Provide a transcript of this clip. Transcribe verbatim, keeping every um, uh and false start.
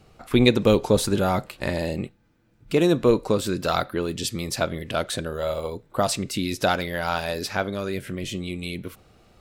if we can get the boat close to the dock, and getting the boat close to the dock really just means having your ducks in a row, crossing your T's, dotting your I's, having all the information you need before